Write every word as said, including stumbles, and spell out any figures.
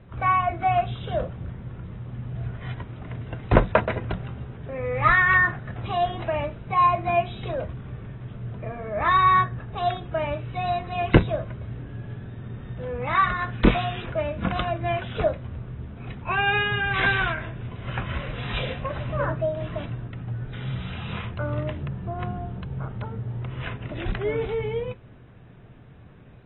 feather shoe. Rock, paper, scissors, shoot. Rock, paper, scissors, shoot. Rock, paper, scissors, shoot. Ah! Um, uh, uh, uh.